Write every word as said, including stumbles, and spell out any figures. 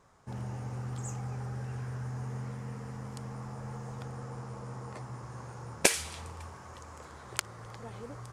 Terakhir